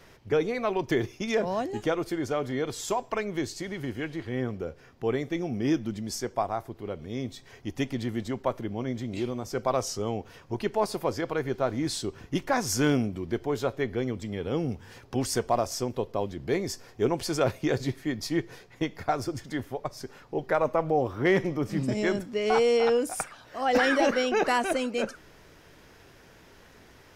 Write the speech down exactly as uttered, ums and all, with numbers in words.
Ganhei na loteria Olha. e quero utilizar o dinheiro só para investir e viver de renda. Porém, tenho medo de me separar futuramente e ter que dividir o patrimônio em dinheiro na separação. O que posso fazer para evitar isso? E casando, depois de já ter ganho o dinheirão por separação total de bens, eu não precisaria dividir em caso de divórcio. O cara tá morrendo de medo. Meu Deus! Olha, ainda bem que tá ascendente.